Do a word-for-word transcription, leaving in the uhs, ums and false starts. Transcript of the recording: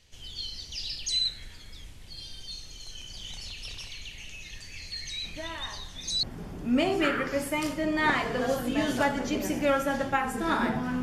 Maybe it represents the night that was used by the gypsy girls at the past time.